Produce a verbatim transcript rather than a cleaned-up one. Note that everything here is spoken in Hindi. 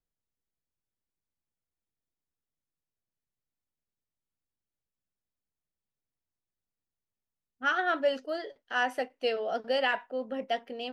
हाँ हाँ बिल्कुल, आ सकते हो। अगर आपको भटकने